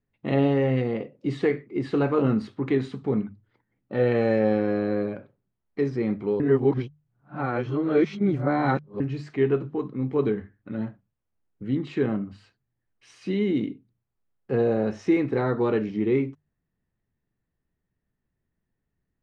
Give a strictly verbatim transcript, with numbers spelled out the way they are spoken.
É, isso, é, isso leva anos, porque suponho. É, exemplo, a Joaquim vai de esquerda do, po- no poder, né? Vinte anos. Se, eh, se entrar agora de direita,